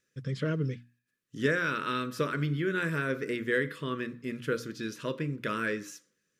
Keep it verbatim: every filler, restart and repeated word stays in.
Thanks for having me. Yeah. Um, so, I mean, you and I have a very common interest, which is helping guys